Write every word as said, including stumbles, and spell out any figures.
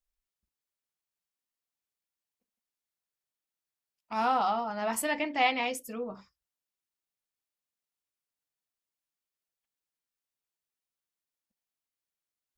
اه اه، انا بحسبك انت يعني عايز تروح.